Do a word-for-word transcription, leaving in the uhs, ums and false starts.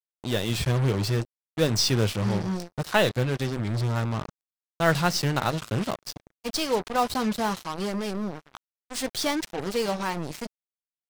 演艺圈会有一些怨气的时候，嗯、那他也跟着这些明星挨骂，但是他其实拿的很少钱。这个我不知道算不算行业内幕，就是片酬的这个话，你是